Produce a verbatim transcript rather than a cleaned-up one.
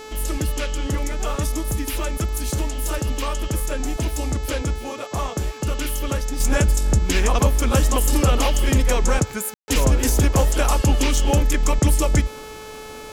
Du mich betteln, Junge, ich nutz die zweiundsiebzig Stunden Zeit und warte, bis dein Mikrofon gepfändet wurde. Ah, da bist vielleicht nicht nett, nee, aber vielleicht machst du dann auch weniger Rap. Das ich leb auf der Aperol-Spur und geb gottlos Lobby.